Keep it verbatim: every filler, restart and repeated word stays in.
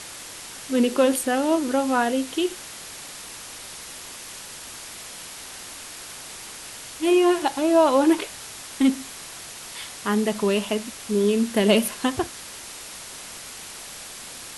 ونيكول سوا، برافو عليكي. ايوه ايوه، وانا كمان. عندك واحد اتنين تلاتة.